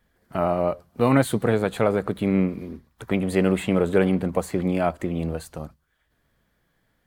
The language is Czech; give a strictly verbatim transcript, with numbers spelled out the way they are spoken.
Uh, ono je super, že začala jako tím takovým tím zjednodušeným rozdělením ten pasivní a aktivní investor.